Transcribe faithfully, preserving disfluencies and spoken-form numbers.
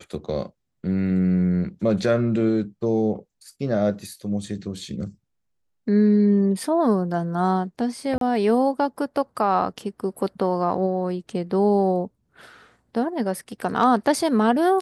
とか、うーん、まあ、ジャンルと好きなアーティストも教えてほしいな。うーん、そうだな。私は洋楽とか聞くことが多いけど、誰が好きかなあ、私、マルーン